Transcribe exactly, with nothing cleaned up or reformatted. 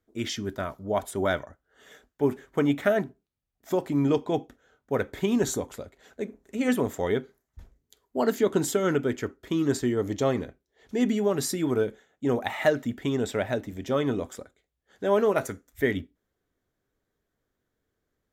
issue with that whatsoever. But when you can't fucking look up what a penis looks like, like, here's one for you. What if you're concerned about your penis or your vagina? Maybe you want to see what a, you know, a healthy penis or a healthy vagina looks like. Now, I know that's a fairly